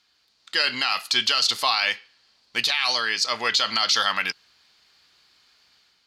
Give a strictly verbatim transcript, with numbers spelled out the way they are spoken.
good enough to justify the calories, of which I'm not sure how many.